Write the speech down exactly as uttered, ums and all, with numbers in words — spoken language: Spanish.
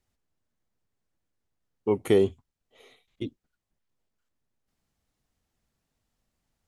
Ok. Y-